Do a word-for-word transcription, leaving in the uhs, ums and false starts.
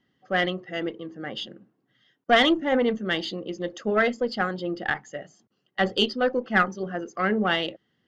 Planning permit information. Planning permit information is notoriously challenging to access, as each local council has its own way